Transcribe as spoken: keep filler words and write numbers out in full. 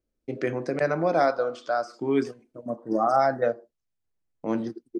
Quem pergunta é minha namorada, onde tá as coisas, onde tá uma toalha, onde